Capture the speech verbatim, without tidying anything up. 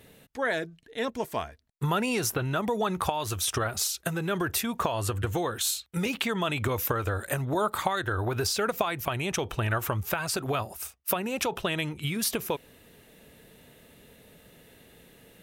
Bread amplified. Money is the number one cause of stress and the number two cause of divorce. Make your money go further and work harder with a certified financial planner from Facet Wealth. Financial planning used to focus